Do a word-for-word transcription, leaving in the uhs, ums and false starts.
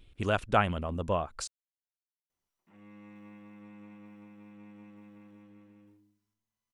He left Diamond on the box.